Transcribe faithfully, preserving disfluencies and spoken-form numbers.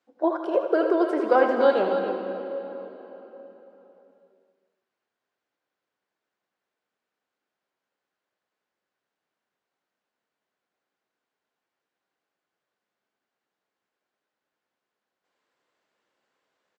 Por que tanto vocês gostam de dorama?